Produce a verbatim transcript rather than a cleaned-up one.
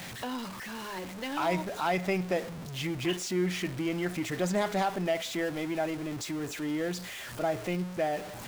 Oh, God, no. I, th- I think that jiu-jitsu should be in your future. It doesn't have to happen next year, maybe not even in two or three years, but I think that